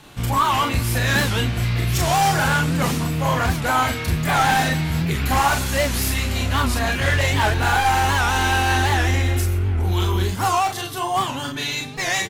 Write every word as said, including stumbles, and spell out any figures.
twenty-seven, make sure I'm drunk before I start to drive. Get caught lip singing on Saturday Night Live. Well, we all just wanna be big